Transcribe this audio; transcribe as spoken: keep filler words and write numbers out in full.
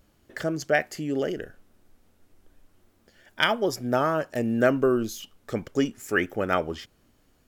It comes back to you later. I was not a numbers complete freak when I was